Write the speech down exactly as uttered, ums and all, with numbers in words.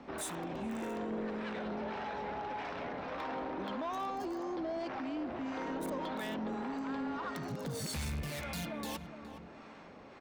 to you. The more you make me feel so brand new.